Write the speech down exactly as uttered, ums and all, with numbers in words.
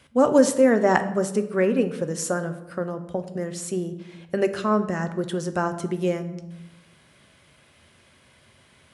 What was there that was degrading for the son of Colonel Pontmercy in the combat which was about to begin?